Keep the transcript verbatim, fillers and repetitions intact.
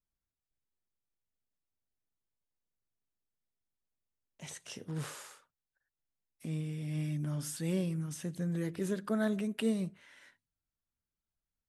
Es que, uff, no sé, no sé, tendría que ser con alguien que,